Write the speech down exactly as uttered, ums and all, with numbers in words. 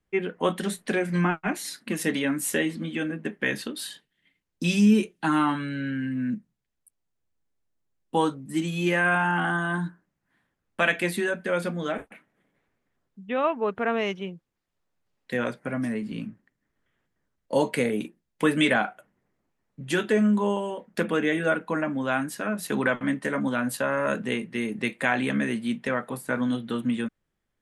otros tres más, que serían seis millones de pesos. Y am, podría... ¿Para qué ciudad te vas a mudar? Yo voy para Medellín. Te vas para Medellín. Ok, pues mira, yo tengo, te podría ayudar con la mudanza. Seguramente la mudanza de, de, de Cali a Medellín te va a costar unos dos millones.